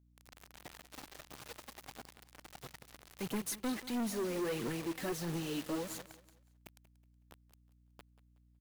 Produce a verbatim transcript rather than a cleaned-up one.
I get spooked easily lately because of the Eagles.